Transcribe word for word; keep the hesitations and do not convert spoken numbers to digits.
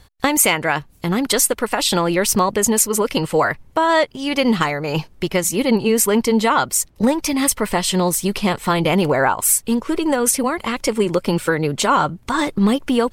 I'm Sandra, and I'm just the professional your small business was looking for. But you didn't hire me because you didn't use LinkedIn Jobs. LinkedIn has professionals you can't find anywhere else, including those who aren't actively looking for a new job, but might be open